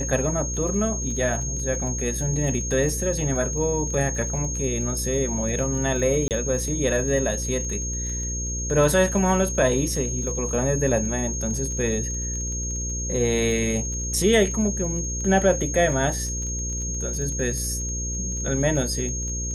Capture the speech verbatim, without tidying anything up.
cargo nocturno y ya, o sea, como que es un dinerito extra. Sin embargo, pues acá como que, no sé, movieron una ley y algo así y era desde las siete. Pero eso es como son los países y lo colocaron desde las nueve. Entonces, pues, eh, sí, hay como que un, una plática de más. Entonces, pues, al menos sí.